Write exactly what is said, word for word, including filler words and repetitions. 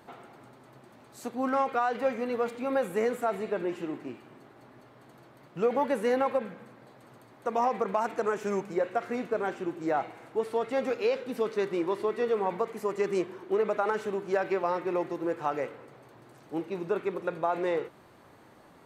स्कूलों, कॉलेजों, यूनिवर्सिटियों में जहन साजी करनी शुरू की, लोगों के जहनों को तबाह बर्बाद करना शुरू किया, तखरीब करना शुरू किया। वो सोचें जो एक की सोचें थी, वो सोचें जो मोहब्बत की सोचें थी, उन्हें बताना शुरू किया कि वहाँ के लोग तो तुम्हें खा गए। उनकी उधर के मतलब बाद में